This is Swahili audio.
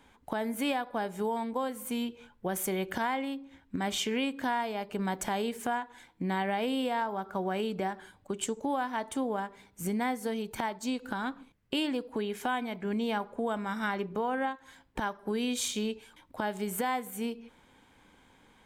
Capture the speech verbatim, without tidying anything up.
kuanzia kwa viongozi wa serikali, mashirika ya kimataifa na raia wa kawaida kuchukua hatua zinazohitajika ili kuifanya dunia kuwa mahali bora pa kuishi kwa vizazi